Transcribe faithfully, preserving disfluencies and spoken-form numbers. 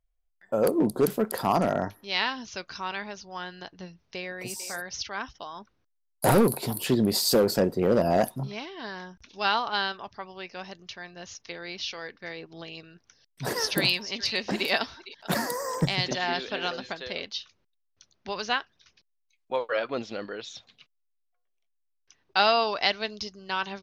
Oh, good for Connor. Yeah, so Connor has won the very this... first raffle. Oh, she's gonna be so excited to hear that. Yeah. Well, um, I'll probably go ahead and turn this very short, very lame stream into a video and uh, put it on the front too? page. What was that? What were Edwin's numbers? Oh, Edwin did not have